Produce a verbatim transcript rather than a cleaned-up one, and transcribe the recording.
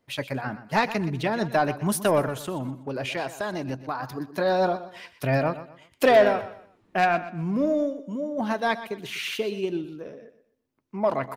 بشكل عام. لكن بجانب ذلك مستوى الرسوم والاشياء الثانيه اللي طلعت بالتريلر تريلر تريلر آه مو مو هذاك الشيء مره